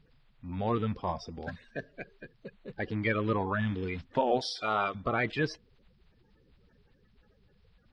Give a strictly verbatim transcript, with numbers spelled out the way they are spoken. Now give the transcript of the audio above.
More than possible. I can get a little rambly. False. Uh, but I just...